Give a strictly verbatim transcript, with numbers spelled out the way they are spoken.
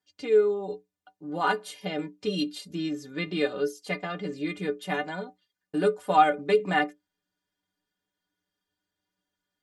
to watch him teach these videos, check out his YouTube channel. Look for Big Mac.